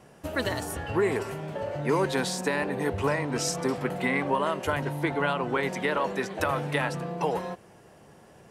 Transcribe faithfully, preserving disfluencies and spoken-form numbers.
For this. Really? You're just standing here playing this stupid game while I'm trying to figure out a way to get off this dog-gasted port.